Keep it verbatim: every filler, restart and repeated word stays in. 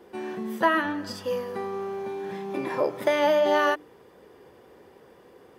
found you and hope that I